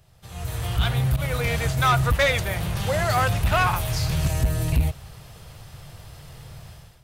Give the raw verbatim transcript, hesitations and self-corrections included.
I mean, clearly it is not for bathing. Where are the cops?